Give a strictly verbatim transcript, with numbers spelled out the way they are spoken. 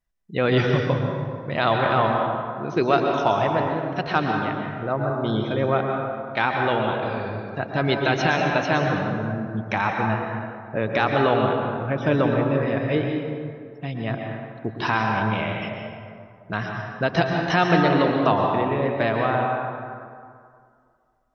โยโย่ไม่เอาไม่เอารู้สึกว่าขอให้มันถ้าทำอย่างเงี้ยแล้วมันมีเขาเรียกว่ากราฟมันลงอ่ะเออถ้าถ้ามีตาช่างตาช่างผมมันมีกราฟด้วยนะเออกราฟมันลงอ่ะค่อยๆลงเรื่อยๆอะเฮ้ยไอ้เงี้ยถูกทางไงแงนะแล้วถ้าถ้ามันยังลงต่อไปเรื่อยๆแปลว่า